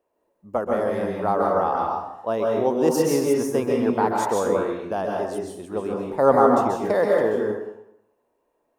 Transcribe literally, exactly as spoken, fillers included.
barbarian, rah, rah, rah. Like, well, this is the thing in your backstory that is, is really paramount to your character.